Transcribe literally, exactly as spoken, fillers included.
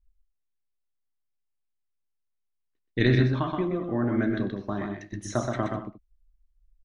It is a popular ornamental plant in subtropical